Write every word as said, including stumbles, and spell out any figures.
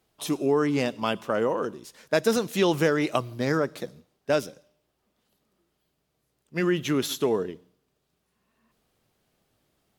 to orient my priorities. That doesn't feel very American, does it? Let me read you a story.